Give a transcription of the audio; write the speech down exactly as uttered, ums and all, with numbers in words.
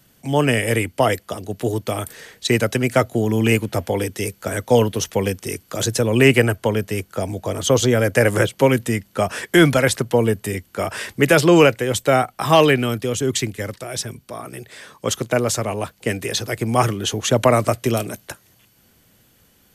moneen eri paikkaan, kun puhutaan siitä, että mikä kuuluu liikuntapolitiikkaan ja koulutuspolitiikkaan. Sitten siellä on liikennepolitiikkaa mukana, sosiaali- ja terveyspolitiikkaa, ympäristöpolitiikkaa. Mitäs luulette, jos tämä hallinnointi olisi yksinkertaisempaa, niin olisiko tällä saralla kenties jotakin mahdollisuuksia parantaa tilannetta?